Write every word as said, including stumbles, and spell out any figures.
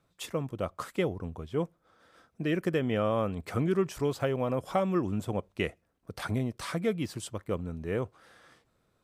칠 원보다 크게 오른 거죠. 근데 이렇게 되면 경유를 주로 사용하는 화물 운송업계 당연히 타격이 있을 수밖에 없는데요.